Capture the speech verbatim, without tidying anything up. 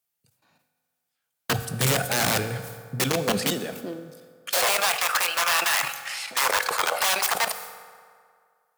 Och det är, det låg någonting i det. Mm. Det är verkligen skillnaden där. Det är verkligen skillnaden.